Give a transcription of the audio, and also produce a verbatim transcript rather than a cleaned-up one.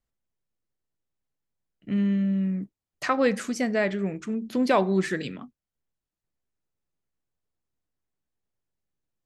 嗯，它会出现在这种宗宗教故事里吗？